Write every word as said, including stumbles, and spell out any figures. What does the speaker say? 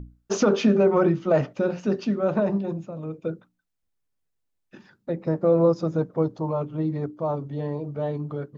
Adesso ci devo riflettere se ci guadagno in salute. Perché non lo so se poi tu arrivi e poi vien- vengo e